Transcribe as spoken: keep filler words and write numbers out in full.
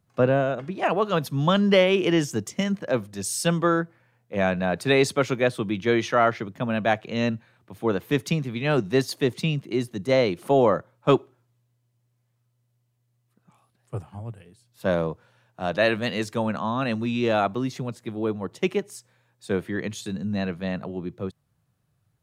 But, uh, but yeah, welcome. It's Monday. It is the tenth of December. And uh, today's special guest will be Jody Schreier. She'll be coming back in before the fifteenth. If you know, this fifteenth is the day for Hope. For the holidays. So uh, that event is going on. And we, uh, I believe she wants to give away more tickets. So if you're interested in that event, I will be posting.